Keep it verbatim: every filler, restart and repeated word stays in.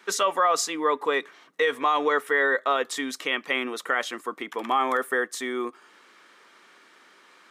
Just overall see real quick if Modern Warfare uh, two's campaign was crashing for people. Modern Warfare two